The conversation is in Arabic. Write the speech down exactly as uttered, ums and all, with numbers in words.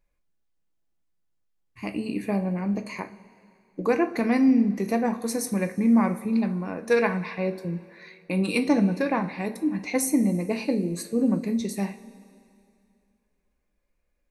حقيقي فعلا عندك حق. وجرب كمان تتابع قصص ملاكمين معروفين لما تقرا عن حياتهم. يعني انت لما تقرا عن حياتهم هتحس ان النجاح اللي وصلوا له ما كانش سهل.